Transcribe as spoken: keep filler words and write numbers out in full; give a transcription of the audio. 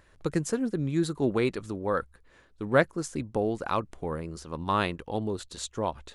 But consider the musical weight of the work, the recklessly bold outpourings of a mind almost distraught.